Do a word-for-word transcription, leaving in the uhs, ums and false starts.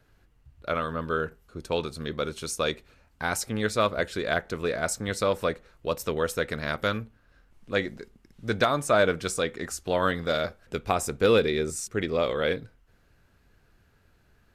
I don't remember who told it to me, but it's just like asking yourself, actually actively asking yourself, like, what's the worst that can happen? Like, the downside of just like exploring the, the possibility is pretty low, right?